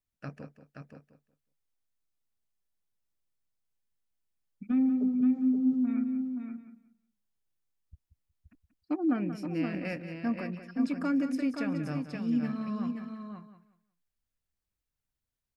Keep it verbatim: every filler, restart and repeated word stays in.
だと。うーん。そうなんですね。え、なんかに、さんじかんで着いちゃうんだ。いいな。